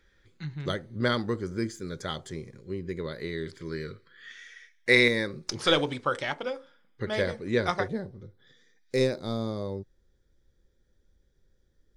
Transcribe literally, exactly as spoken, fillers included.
Mm-hmm. Like Mountain Brook is at least in the top ten when you think about areas to live. And so that would be per capita? Per maybe? capita, yeah, okay. per capita. And um,